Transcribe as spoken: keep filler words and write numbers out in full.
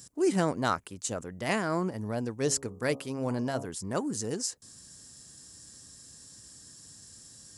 We don't knock each other down and run the risk of breaking one another's noses.